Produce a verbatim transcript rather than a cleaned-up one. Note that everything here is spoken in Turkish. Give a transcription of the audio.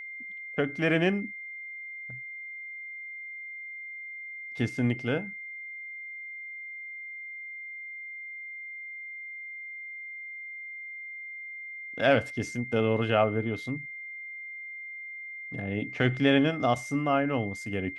Köklerinin kesinlikle. Evet, kesinlikle doğru cevap veriyorsun. Yani köklerinin aslında aynı olması gerekiyor.